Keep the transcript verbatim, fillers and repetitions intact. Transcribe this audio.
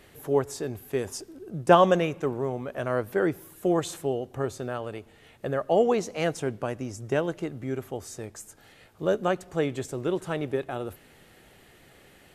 Fourths and fifths dominate the room and are a very forceful personality. And they're always answered by these delicate, beautiful sixths. I'd like to play you just a little tiny bit out of the